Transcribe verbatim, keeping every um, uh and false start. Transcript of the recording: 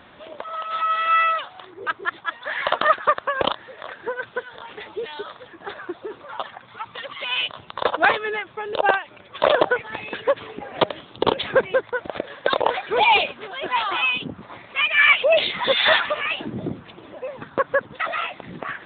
Wait a minute, from the back.